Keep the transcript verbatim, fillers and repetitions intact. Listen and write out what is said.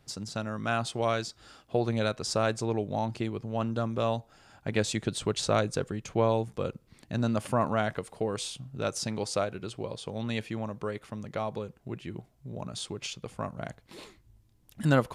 and center mass wise. Holding it at the sides a little wonky with one dumbbell. I guess you could switch sides every twelve, but and then the front rack, of course, that's single sided as well. So only if you want to break from the goblet would you want to switch to the front rack. And then of